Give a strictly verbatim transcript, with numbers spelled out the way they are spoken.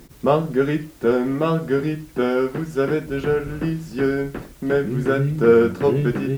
Marguerite, Marguerite, vous avez de jolis yeux, mais vous êtes trop petite